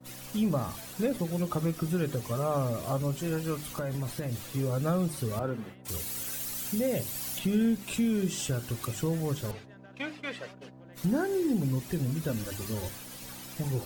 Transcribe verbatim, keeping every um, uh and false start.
今、ね、そこの壁崩れたから、あの駐車場使えませんっていうアナウンスはあるんですよ。で、救急車とか消防車を、救急車って何人も乗ってるの見たんだけど、なんか